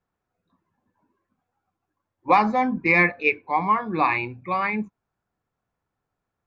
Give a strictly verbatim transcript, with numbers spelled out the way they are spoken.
Wasn't there a command line client?